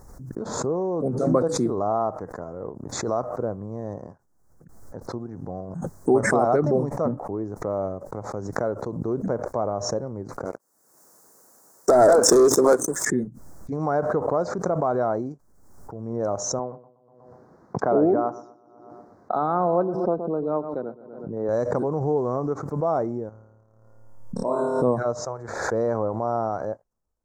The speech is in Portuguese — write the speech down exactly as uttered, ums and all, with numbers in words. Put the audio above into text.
Eu sou um time da tilápia, cara. O tilápia pra mim é, é tudo de bom. O Mas Pará é tem bom, muita né? coisa pra, pra fazer. Cara, eu tô doido pra ir pro Pará, sério mesmo, cara. Tá, você, você vai curtir. Tinha uma época que eu quase fui trabalhar aí, com mineração, Carajás. Oh. Ah, olha só que legal, cara. E aí acabou não rolando, eu fui pro Bahia. Olha só. Mineração de ferro, é uma... É,